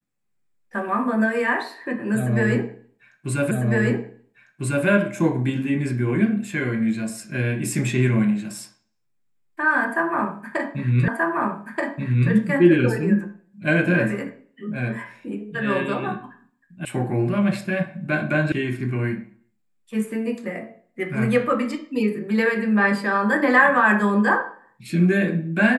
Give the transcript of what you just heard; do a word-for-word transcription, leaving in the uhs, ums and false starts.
Tamam, bana uyar. Nasıl bir oyun? Tamam. Bu sefer Nasıl bir oyun? bu sefer çok bildiğimiz bir oyun. Şey oynayacağız. E, isim şehir oynayacağız. Ha, tamam. Hı hı. Tamam. Hı hı. Çocukken çok Biliyorsun. oynuyordum. Evet, evet. Tabii. Evet. Yıllar oldu ama E, çok oldu ama işte ben, bence keyifli bir oyun. kesinlikle. E, Bunu Evet. yapabilecek miyiz? Bilemedim ben şu anda. Neler vardı onda? Şimdi ben